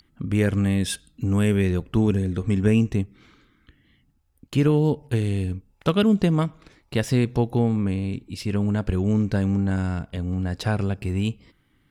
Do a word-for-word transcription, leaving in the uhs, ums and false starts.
viernes nueve de octubre del dos mil veinte, quiero eh, tocar un tema que hace poco me hicieron una pregunta en una, en una charla que di